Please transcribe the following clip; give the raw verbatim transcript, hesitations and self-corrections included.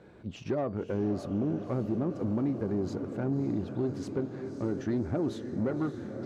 Each job is uh, the amount of money that his family is willing to spend on a dream house. Remember,